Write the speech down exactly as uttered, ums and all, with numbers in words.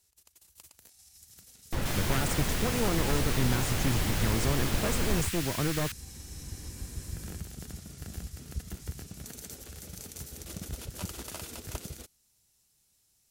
Nebraska twenty-one to Oregon in Massachusetts and Arizona, and presently in the state where underdog.